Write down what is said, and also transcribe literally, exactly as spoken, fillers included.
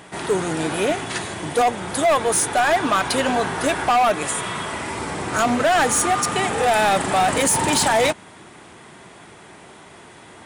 তরুণীরে দগ্ধ অবস্থায় মাঠের মধ্যে পাওয়া গেছে। আমরা আইসি আজকে এসপি সাহেব